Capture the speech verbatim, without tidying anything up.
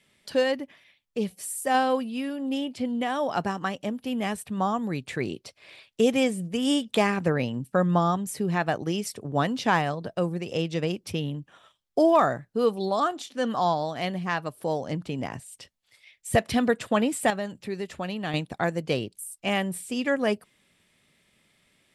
childhood? If so, you need to know about my Empty Nest Mom Retreat. It is the gathering for moms who have at least one child over the age of eighteen or who have launched them all and have a full empty nest. September twenty-seventh through the twenty-ninth are the dates, and Cedar Lake